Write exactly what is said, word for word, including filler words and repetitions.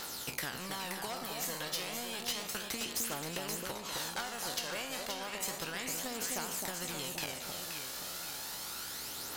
I kad najugodnije iznenađenje je četvrti Slavenbergpo, a razočarenje polovice prvenstva je Savska Rijeke.